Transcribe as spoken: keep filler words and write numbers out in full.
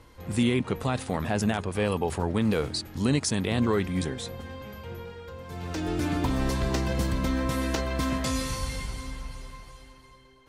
The Aidka platform has an app available for Windows, Linux and Android users.